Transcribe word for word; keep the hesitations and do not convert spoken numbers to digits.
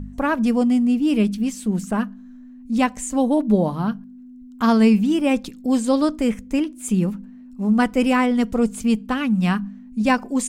Справді вони не вірять в Ісуса як свого Бога, але вірять у золотих тельців, в матеріальне процвітання як у